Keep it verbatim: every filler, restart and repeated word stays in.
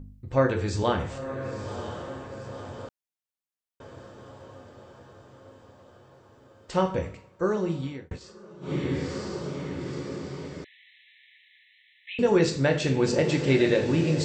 part of his life. Topic: Early years. Benoist Mechan was educated at leading